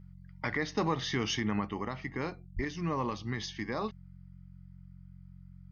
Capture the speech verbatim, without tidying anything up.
Aquesta versió cinematogràfica és una de les més fidels